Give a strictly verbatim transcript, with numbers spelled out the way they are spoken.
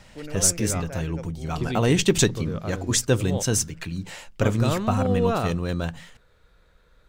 Hezky z detailu podíváme. Ale ještě předtím, jak už jste v Lince zvyklí, prvních pár minut věnujeme